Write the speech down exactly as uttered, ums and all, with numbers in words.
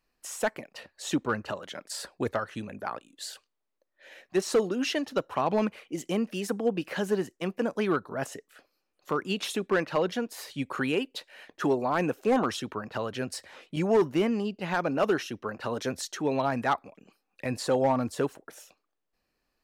second superintelligence with our human values. This solution to the problem is infeasible because it is infinitely regressive. For each superintelligence you create to align the former superintelligence, you will then need to have another superintelligence to align that one, and so on and so forth.